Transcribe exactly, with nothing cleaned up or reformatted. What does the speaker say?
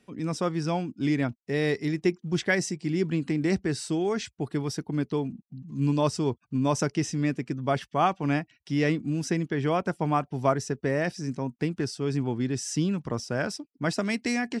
E na sua visão, Lirian, é, ele tem que buscar esse equilíbrio, entender pessoas, porque você comentou no nosso, no nosso aquecimento aqui do bate-papo, né, que um C N P J é formado por vários C P Fs, então tem pessoas envolvidas sim no processo, mas também tem a